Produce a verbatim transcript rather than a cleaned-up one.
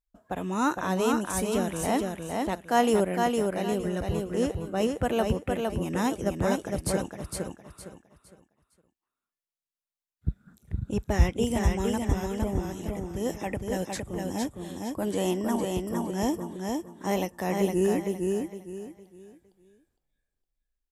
அப்புறமா அதே மிக்ஸி ஜாரில் தக்காளி ஒரு தக்காளி ஒரு அள்ளி உள்ள போட்டு வைப்பரில் வைப்பரில் போட்டிங்கன்னா இதை போல் கிடச்சிரும் கிடச்சிரும் கிடச்சிரும் இப்போ அடிகனமான பாத்திரம் எடுத்து அடுப்பில் வச்சுக்கோங்க. கொஞ்சம் எண்ணெய் எண்ணெய் அதில் கடுகு கடுகு